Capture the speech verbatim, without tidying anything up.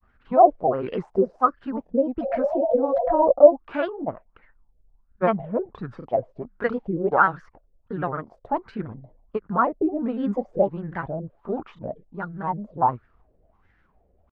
Your boy is still fucky with me because he can't call okay neck. Then Hampton suggested that if you would ask Lawrence Twentyman, it might be the means of saving that unfortunate young man's life.